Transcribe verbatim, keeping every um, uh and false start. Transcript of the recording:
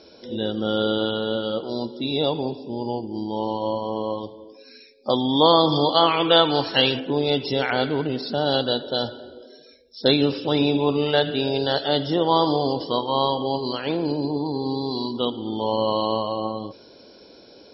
لما أوتي رسل الله الله أعلم حيث يجعل رسالته سيصيب الذين أجرموا صغار عند الله